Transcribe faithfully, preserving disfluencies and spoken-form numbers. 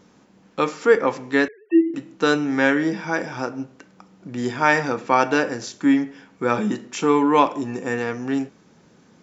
afraid of getting bitten, Mary hid behind her father and screamed while he threw rock in an